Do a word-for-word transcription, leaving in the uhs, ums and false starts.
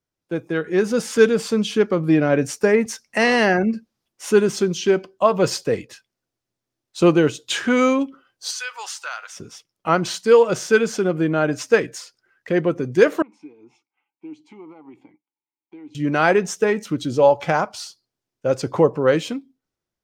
that there is a citizenship of the United States and citizenship of a state. So there's two civil statuses. I'm still a citizen of the United States. Okay, but the difference is there's two of everything. There's United States, which is all caps. That's a corporation.